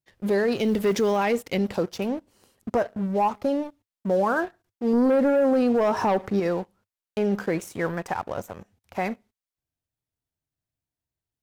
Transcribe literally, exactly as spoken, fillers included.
very individualized in coaching, but walking more literally will help you increase your metabolism, okay?